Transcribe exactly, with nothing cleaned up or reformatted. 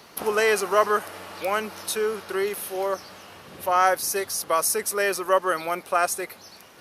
Multiple layers of rubber, one, two, three, four, five, six, about six layers of rubber and one plastic.